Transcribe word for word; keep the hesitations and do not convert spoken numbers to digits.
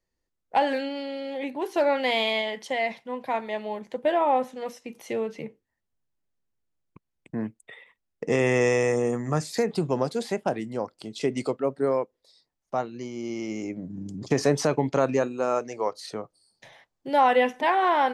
Al mhmm, il gusto non è cioè, non cambia molto, però sono sfiziosi. Mm. Eh, ma senti un po', ma tu sai fare i gnocchi? Cioè, dico proprio farli, mm, cioè senza comprarli al negozio. No, in realtà